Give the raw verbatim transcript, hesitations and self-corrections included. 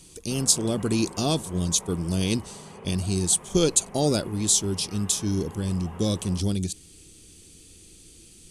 and celebrity of Lunsford Lane, and he has put all that research into a brand new book. And joining us